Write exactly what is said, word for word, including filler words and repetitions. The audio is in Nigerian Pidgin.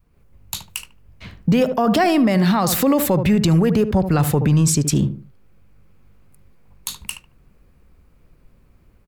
di Oga Amen house follow for building wey dey popular for Benin City.